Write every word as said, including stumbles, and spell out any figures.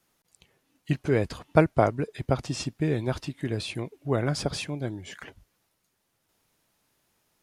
Il peut être palpable et participer à une articulation ou à l'insertion d'un muscle.